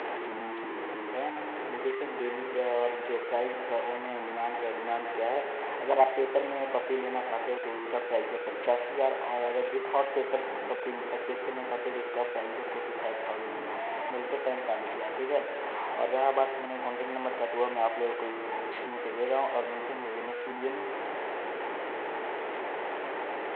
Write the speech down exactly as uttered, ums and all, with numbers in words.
जो प्राइस का उन्हें अनुमान का अनुमान किया है। अगर आप पेपर में पपी लेना चाहते हो तो उसका प्राइस है पचास हज़ार और अगर विदाउट पेपर पपी परचेज करना चाहते हो तो उसका प्राइस है फोर्टी फाइव थाउजेंड मिलते पैंतालीस हज़ार ठीक है। और रहा बात मैंने कॉन्टेक्ट नंबर का तो मैं आप लोगों को दे रहा हूँ और मिलते हैं नेक्स्ट वीडियो में।